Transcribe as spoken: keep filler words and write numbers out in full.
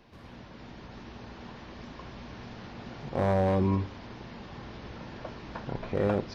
Um, okay, let's